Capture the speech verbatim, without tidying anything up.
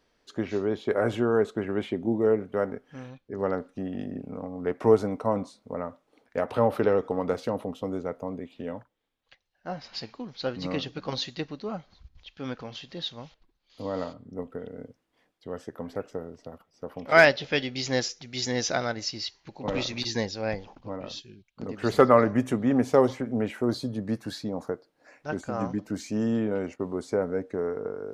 Est-ce que je vais chez Azure? Est-ce que je vais chez Google? Mm. Et voilà, qui, non, les pros and cons. Voilà. Et après, on fait les recommandations en fonction des attentes des clients. Ah, ça c'est cool. Ça veut dire que Ouais. je peux consulter pour toi. Tu peux me consulter souvent. Voilà. Donc, euh, tu vois, c'est comme ça que ça, ça, ça fonctionne. Ouais, tu fais du business, du business analysis, beaucoup plus du Voilà. business, ouais, beaucoup Voilà. plus euh, côté Donc, je fais ça business. dans le B deux B, mais ça aussi, mais je fais aussi du B deux C en fait. Je fais aussi du D'accord. B deux C. euh, Je peux bosser avec euh,